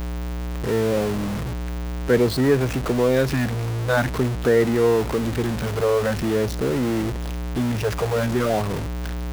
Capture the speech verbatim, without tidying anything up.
Eh, pero sí, es así como de hacer un narco imperio con diferentes drogas y esto, y inicias como desde abajo.